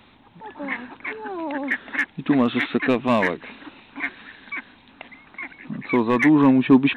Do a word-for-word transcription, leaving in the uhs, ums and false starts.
I tu masz jeszcze kawałek. Co, za dużo musiałbyś